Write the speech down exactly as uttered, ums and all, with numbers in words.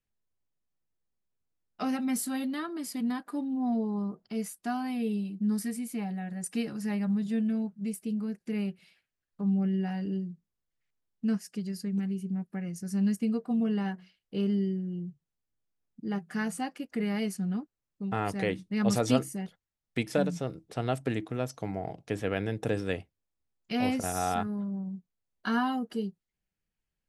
O sea, me suena, me suena como esto de, no sé si sea, la verdad es que, o sea, digamos, yo no distingo entre como la, el- no, es que yo soy malísima para eso, o sea, no distingo como la, el, la casa que crea eso, ¿no? Como- O Ah, ok. sea, O digamos, sea, son Pixar. Pixar Mm. son, son las películas como que se ven en tres D. O sea, Eso. Ah, ok.